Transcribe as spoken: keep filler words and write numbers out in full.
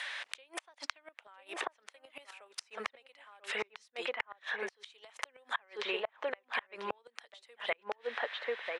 Jane started to reply, but something in her throat seemed to make it hard for her to speak, and so she left the room hurriedly, without having more than touched her plate.